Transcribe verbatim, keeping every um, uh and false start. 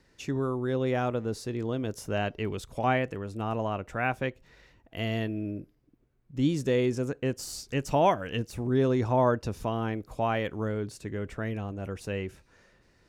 You were really out of the city limits, that it was quiet, there was not a lot of traffic, and these days it's it's hard. It's really hard to find quiet roads to go train on that are safe.